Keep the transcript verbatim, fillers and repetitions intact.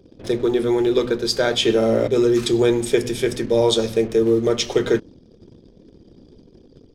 I think when you, when you look at the stat sheet, our ability to win fifty fifty balls, I think they were much quicker.